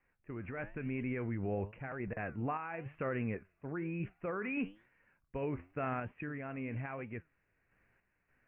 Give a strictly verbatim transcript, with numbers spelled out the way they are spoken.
To address the media, we will carry that live starting at three thirty. Both uh, Sirianni and Howie get